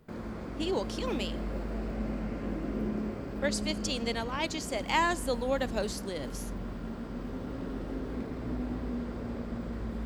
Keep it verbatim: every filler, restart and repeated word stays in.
He will kill me. Verse fifteen, then Elijah said, as the Lord of hosts lives,